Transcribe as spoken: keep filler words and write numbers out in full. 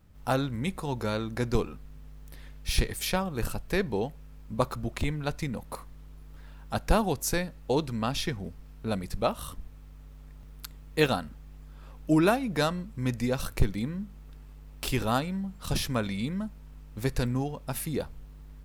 על מיקרוגל גדול, שאפשר לחטא בו בקבוקים לתינוק. אתה רוצה עוד משהו למטבח? ערן, אולי גם מדיח כלים, קיריים חשמליים ותנור אפייה.